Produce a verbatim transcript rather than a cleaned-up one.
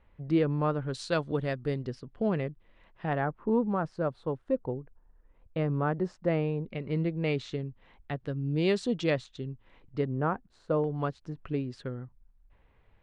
Dear mother herself would have been disappointed had I proved myself so fickle, and my disdain and indignation at the mere suggestion did not so much displease her.